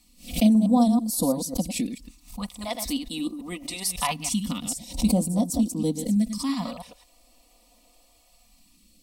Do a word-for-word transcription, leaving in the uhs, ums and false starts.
and one source of truth. With NetSuite, you reduce I T costs because NetSuite lives in the cloud.